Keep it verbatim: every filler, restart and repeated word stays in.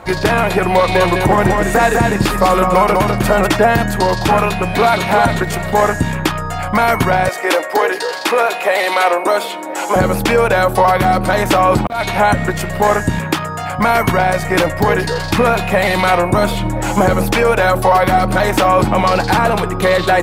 Get down, hit them up, then record it. Decided she fall in order. Turn her down to a quarter. The block high, bitch, a quarter. My rides get imported. Plug came out of Russia. I'm having spilled out before I got pesos. Block high, bitch, a quarter. My rides get imported. Plug came out of Russia. I'm having spilled out before I got pesos. I'm on the island with the cash like